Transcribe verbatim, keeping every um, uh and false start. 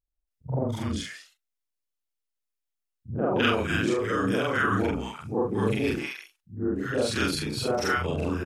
Now, as you are now everyone working, you're discussing some trouble